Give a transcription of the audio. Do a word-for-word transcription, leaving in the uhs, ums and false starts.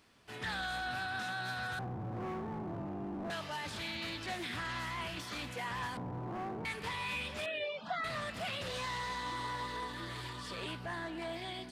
不管是真还是假，陪你到天涯，谁把月